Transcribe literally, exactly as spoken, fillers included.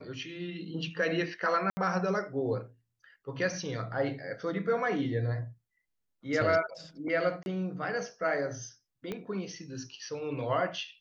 eu te indicaria ficar lá na Barra da Lagoa. Porque assim, ó, a Floripa é uma ilha, né? E ela, e ela tem várias praias bem conhecidas que são no norte,